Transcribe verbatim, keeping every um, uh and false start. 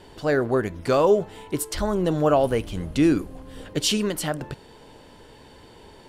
player where to go, it's telling them what all they can do. Achievements have the